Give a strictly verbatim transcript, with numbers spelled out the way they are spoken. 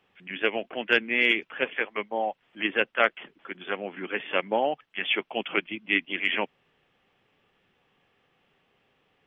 Nous avons condamné très fermement les attaques que nous avons vues récemment, bien sûr contre des dirigeants